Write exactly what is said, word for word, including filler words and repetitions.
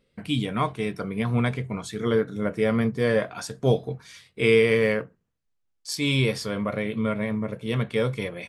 Barranquilla, ¿no? Que también es una que conocí rela- relativamente hace poco. Eh, sí, eso, en, Barre- en Barranquilla me quedo que es